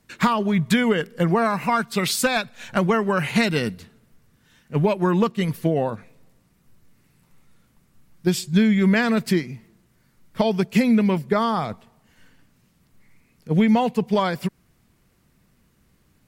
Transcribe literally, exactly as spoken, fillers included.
how we do it and where our hearts are set and where we're headed and what we're looking for. This new humanity called the kingdom of God. If we multiply through